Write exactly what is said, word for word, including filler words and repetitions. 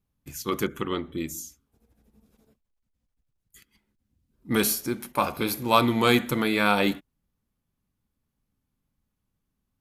Isso vou ter de pôr One Piece. Mas, pá, depois lá no meio também há aí.